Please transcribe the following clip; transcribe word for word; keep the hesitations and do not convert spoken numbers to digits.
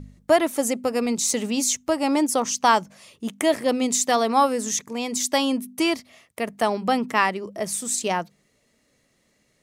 Para fazer pagamentos de serviços, pagamentos ao Estado e carregamentos de telemóveis, os clientes têm de ter cartão bancário associado.